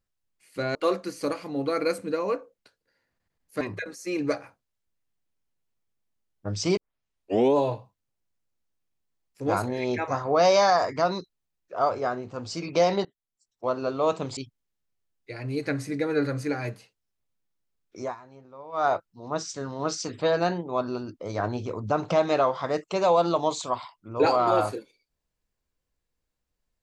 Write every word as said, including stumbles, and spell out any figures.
فطلت الصراحه موضوع الرسم دوت. مم. فالتمثيل بقى تمثيل. اوه في مصر يعني الجامعه. كهواية جن اه يعني تمثيل جامد ولا اللي هو تمثيل؟ يعني ايه تمثيل جامد ولا تمثيل عادي؟ يعني اللي هو ممثل ممثل فعلا، ولا ال- يعني قدام كاميرا وحاجات كده، ولا مسرح اللي لا هو؟ مسرح.